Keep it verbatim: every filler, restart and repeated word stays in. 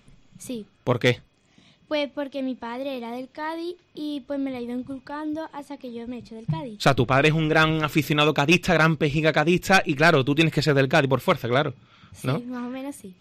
Sí. ¿Por qué? Pues porque mi padre era del Cádiz y pues me lo ha ido inculcando hasta que yo me he hecho del Cádiz. O sea, tu padre es un gran aficionado cadista, gran pejiga cadista y claro, tú tienes que ser del Cádiz por fuerza, claro, ¿no? Sí, más o menos sí.